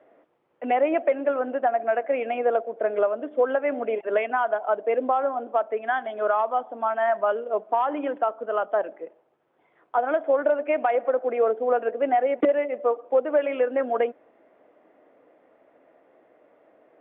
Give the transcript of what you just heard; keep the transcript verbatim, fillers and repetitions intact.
நிறைய பெண்கள் வந்து தனக்கு நடக்கிற இணையதள குற்றங்களை வந்து சொல்லவே முடியறதில்லை. ஏன்னா அது அது பெரும்பாலும் வந்து பாத்தீங்கன்னா நீங்க ஒரு ஆபாசமான வல் பாலியல் தாக்குதலா தான் இருக்கு. அதனால சொல்றதுக்கே பயப்படக்கூடிய ஒரு சூழல் இருக்குது. நிறைய பேர் இப்போ பொது வெளியில இருந்தே முடங்கி